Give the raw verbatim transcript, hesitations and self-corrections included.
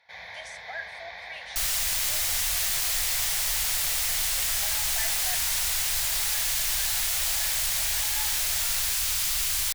This artful creation